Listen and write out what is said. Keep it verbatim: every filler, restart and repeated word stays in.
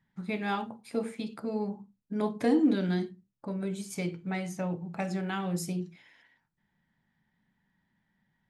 Porque não é algo que eu fico notando, né? Como eu disse, é mais o- ocasional, assim.